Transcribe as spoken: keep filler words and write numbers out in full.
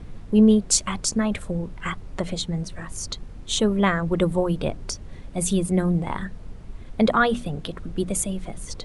We meet at nightfall at the Fisherman's Rest. Chauvelin would avoid it, as he is known there, and I think it would be the safest.